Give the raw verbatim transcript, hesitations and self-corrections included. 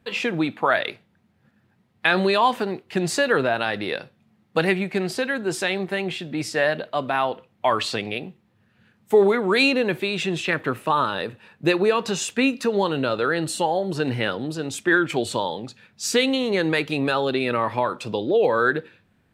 Should we pray? And we often consider that idea. But have you considered the same thing should be said about our singing? For we read in Ephesians chapter five that we ought to speak to one another in psalms and hymns and spiritual songs, singing and making melody in our heart to the Lord,